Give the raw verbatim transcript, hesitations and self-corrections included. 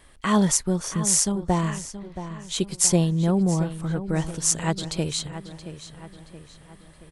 Alice Wilson so bad. She could say no more for her breathless agitation.